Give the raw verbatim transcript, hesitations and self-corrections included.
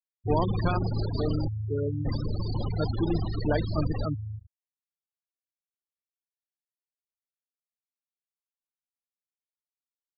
Form kann und ähm, natürlich gleicht man sich an.